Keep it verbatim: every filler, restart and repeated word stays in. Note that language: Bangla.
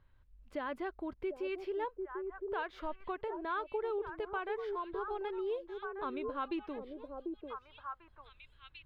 যা যা করতে চেয়েছিলাম তার সবকটা না করে উঠতে পারার সম্ভাবনা নিয়ে আমি ভাবিত।